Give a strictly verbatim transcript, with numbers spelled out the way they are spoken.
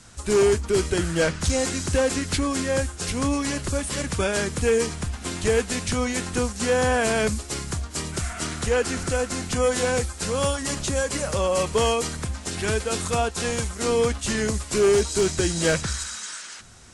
Ty tutaj mnie. Kiedy wtedy czuję, czuję twoje skarpety. Kiedy czuję, to wiem. Kiedy wtedy czuję, czuję ciebie obok. Że do chaty wrócił, ty tutaj mnie.